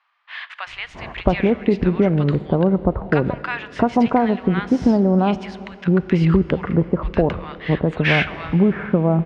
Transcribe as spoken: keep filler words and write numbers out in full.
Впоследствии придерживались того же подхода. Как вам кажется, действительно ли у нас есть избыток до сих пор вот этого высшего